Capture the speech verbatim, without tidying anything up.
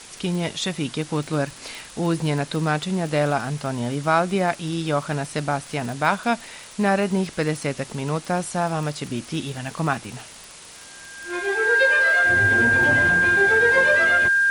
kinje Šefike Kutler. Uz njena tumačenja dela Antonija Vivaldija i Johana Sebastijana Baha, narednih pedesetak minuta sa vama će biti Ivana Komadina.